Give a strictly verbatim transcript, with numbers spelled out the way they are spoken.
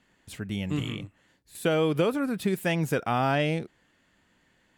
for D and D. Mm-hmm. So those are the two things that I